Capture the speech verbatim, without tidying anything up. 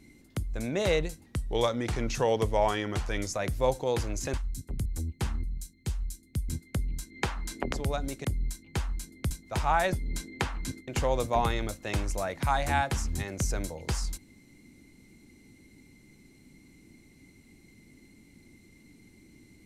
The mid will let me control the volume of things like vocals and synth. Will let me con the highs control the volume of things like hi-hats and cymbals.